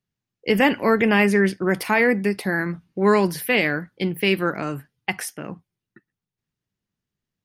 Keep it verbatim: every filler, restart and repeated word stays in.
Event organizers retired the term "World's Fair" in favor of "Expo".